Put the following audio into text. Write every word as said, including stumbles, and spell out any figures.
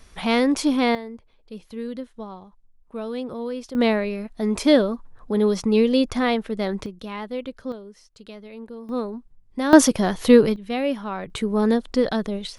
Hand to hand, they threw the ball, growing always the merrier, until, when it was nearly time for them to gather the clothes together and go home, Nausicaa threw it very hard to one of the others,